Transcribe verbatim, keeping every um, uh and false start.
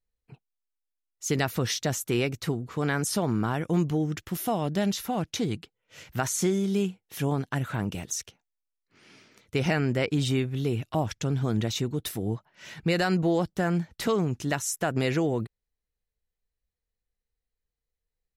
Sina första steg tog hon en sommar ombord på faderns fartyg, Vasilij från Arkhangelsk. Det hände i juli artonhundratjugotvå, medan båten, tungt lastad med råg,